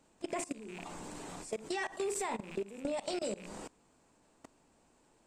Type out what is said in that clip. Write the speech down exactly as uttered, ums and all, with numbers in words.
Dikasihi setiap insan di dunia ini.